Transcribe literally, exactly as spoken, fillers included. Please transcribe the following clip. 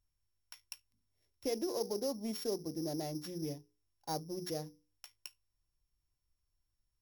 Kedu obodo bụ isi obodo na Naịjirịa? Abuja.